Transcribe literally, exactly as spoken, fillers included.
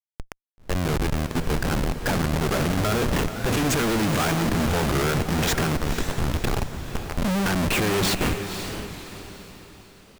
and noted, and people kind of, kind of remember writing about it. The things that are really violent and vulgar, I'm just kind of, I'm curious